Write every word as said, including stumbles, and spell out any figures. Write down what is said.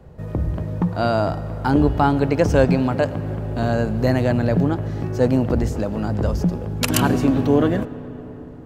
අංග උපාංග ටික සර්ගෙන් මට දැනගන්න ලැබුණා. සර්ගෙන් උපදෙස් ලැබුණා අද දවස් තුල. හරි සින්දු තෝරගෙන